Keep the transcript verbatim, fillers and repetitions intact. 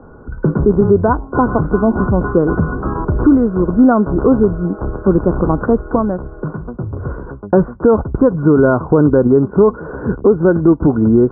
et de débats pas forcément consensuels. Tous les jours du lundi au jeudi sur le quatre-vingt-treize point neuf. Astor Piazzolla, Juan D'Arienzo, Osvaldo Pugliese.